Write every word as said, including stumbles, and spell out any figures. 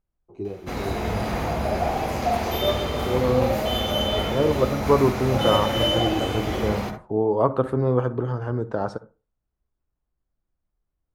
كده الجو. أيوة بحب برضه الفيلم بتاع أحمد حلمي بتاع زكي شان، وأكتر فيلم بحبه لأحمد حلمي بتاع عسل.